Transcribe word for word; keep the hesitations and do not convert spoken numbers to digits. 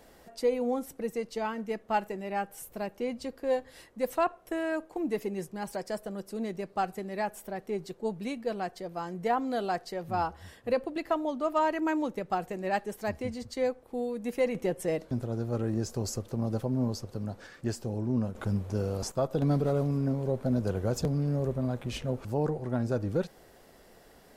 Cei unsprezece ani de parteneriat strategic, de fapt, cum definiți dumneavoastră această noțiune de parteneriat strategic? Obligă la ceva, îndeamnă la ceva? Republica Moldova are mai multe parteneriate strategice cu diferite țări. Într-adevăr, este o săptămână, de fapt nu o săptămână, este o lună când statele membre ale Uniunii Europene, delegația Uniunii Europene la Chișinău vor organiza diverse